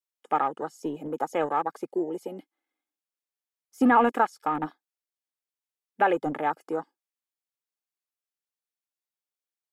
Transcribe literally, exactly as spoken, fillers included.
varautua siihen, mitä seuraavaksi kuulisin. Sinä olet raskaana. Välitön reaktio.